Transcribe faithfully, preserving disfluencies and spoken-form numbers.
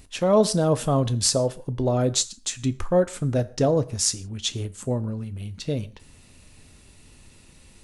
Charles now found himself obliged to depart from that delicacy which he had formerly maintained.